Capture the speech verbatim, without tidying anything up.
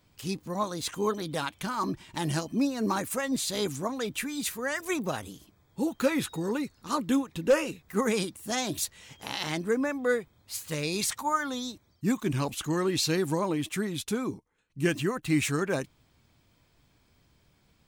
Keep Raleigh Squirrely dot com and help me and my friends save Raleigh trees for everybody. Okay, Squirrely, I'll do it today. Great, thanks. And remember, stay squirrely. You can help Squirrely save Raleigh's trees, too. Get your T-shirt at